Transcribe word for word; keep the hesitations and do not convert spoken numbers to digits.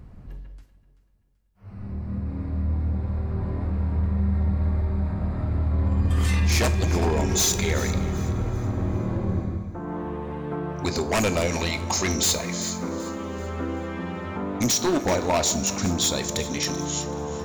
Shut the door on Scary with the one and only CrimSafe. Installed by licensed CrimSafe technicians.